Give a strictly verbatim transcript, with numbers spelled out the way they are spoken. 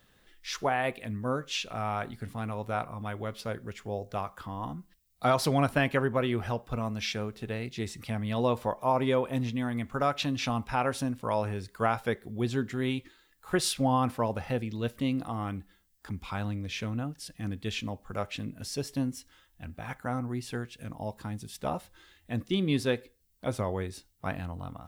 swag and merch. Uh, you can find all of that on my website, rich roll dot com. I also want to thank everybody who helped put on the show today. Jason Camiello for audio engineering and production, Sean Patterson for all his graphic wizardry, Chris Swan for all the heavy lifting on compiling the show notes and additional production assistance and background research and all kinds of stuff. And theme music, as always, by Analemma.